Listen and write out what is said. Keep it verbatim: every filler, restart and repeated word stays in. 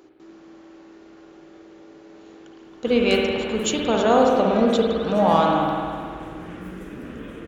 привет включи пожалуйста мультик моана